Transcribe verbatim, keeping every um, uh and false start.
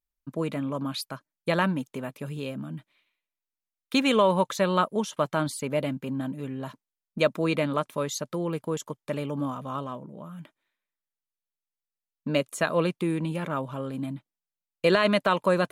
puiden lomasta ja lämmittivät jo hieman. Kivilouhoksella usva tanssi vedenpinnan yllä, ja puiden latvoissa tuuli kuiskutteli lumoavaa lauluaan. Metsä oli tyyni ja rauhallinen. Eläimet alkoivat